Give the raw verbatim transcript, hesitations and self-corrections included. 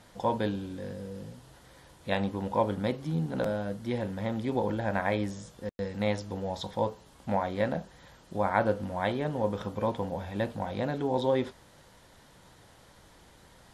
مقابل يعني بمقابل مادي، ان انا اديها المهام دي وبقول لها انا عايز ناس بمواصفات معينة وعدد معين وبخبرات ومؤهلات معينة لوظائف